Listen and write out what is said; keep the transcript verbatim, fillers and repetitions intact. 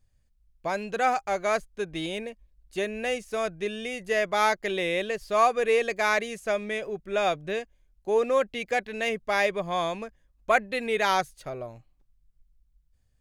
पन्द्रह अगस्त दिन चेन्नइसँ दिल्ली जयबाक लेल सब रेलगाड़ीसबमे उपलब्ध कोनो टिकट नहि पाबि हम बड्ड निराश छलहुँ।